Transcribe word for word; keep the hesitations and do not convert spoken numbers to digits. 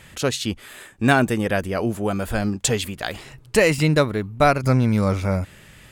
Czości na antenie radia U W M F M. Cześć, witaj. Cześć, dzień dobry. Bardzo mi miło, że